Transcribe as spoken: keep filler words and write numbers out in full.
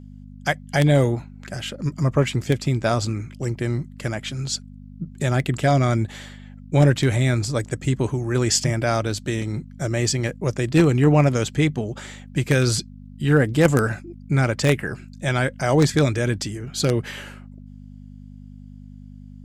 I, I know, gosh, I'm, I'm approaching fifteen thousand LinkedIn connections, and I could count on one or two hands, like the people who really stand out as being amazing at what they do. And you're one of those people because you're a giver, not a taker. And I, I always feel indebted to you. So